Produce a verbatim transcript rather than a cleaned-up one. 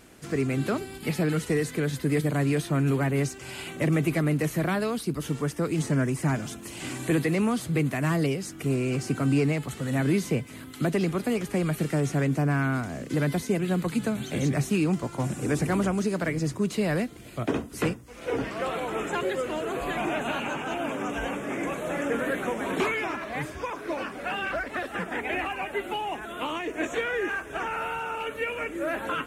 Experimento. Ya saben ustedes que los estudios de radio son lugares herméticamente cerrados y, por supuesto, insonorizados. Pero tenemos ventanales que, si conviene, pues pueden abrirse. Mate, ¿le importa, ya que está ahí más cerca de esa ventana, levantarse y abrirla un poquito? Sí, sí. Así, un poco. Le sacamos la música para que se escuche, a ver. Ah. Sí.